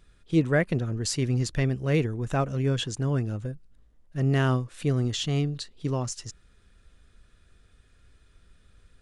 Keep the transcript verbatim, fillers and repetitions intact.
He had reckoned on receiving his payment later without Alyosha's knowing of it, and now, feeling ashamed, he lost his